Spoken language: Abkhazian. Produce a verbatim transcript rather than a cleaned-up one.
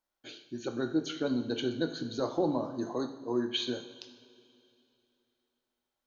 Иҵабыргыҵәҟьаны даҽазнык сыбзахома,- иҳәоит ауаҩԥсы.